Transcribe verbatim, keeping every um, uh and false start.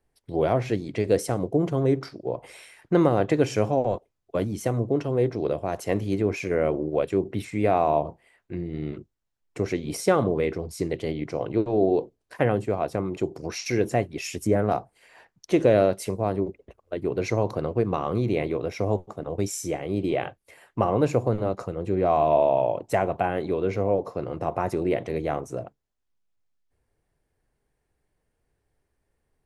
主要是以这个项目工程为主。那么这个时候，我以项目工程为主的话，前提就是我就必须要，嗯，就是以项目为中心的这一种，又看上去好像就不是在以时间了。这个情况就有的时候可能会忙一点，有的时候可能会闲一点。忙的时候呢，可能就要加个班，有的时候可能到八九点这个样子。